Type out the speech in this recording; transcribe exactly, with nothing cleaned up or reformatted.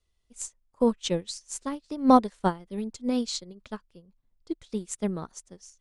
His courtiers slightly modify their intonation in clucking to please their masters.